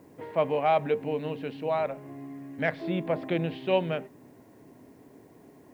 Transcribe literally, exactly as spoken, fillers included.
favorable pour nous ce soir. Merci parce que nous sommes